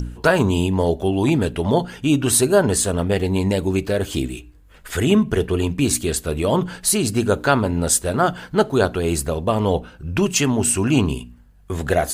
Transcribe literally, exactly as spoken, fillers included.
Тайни има около името му и досега не са намерени неговите архиви. В Рим, пред Олимпийския стадион, се издига каменна стена, на която е издълбано «Дуче Мусолини». В град